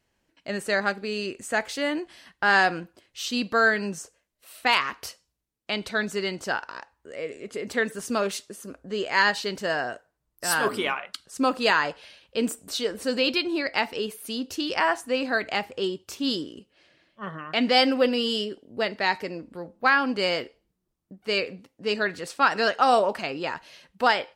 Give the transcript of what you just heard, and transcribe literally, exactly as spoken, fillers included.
in the Sarah Huckabee section, um, she burns fat and turns it into, it, it turns the smoke, the ash into um, smoky eye. Smoky eye. And she, so they didn't hear F A C T S, they heard F A T. Uh-huh. And then when we went back and rewound it, they they heard it just fine. They're like, oh, okay, yeah. But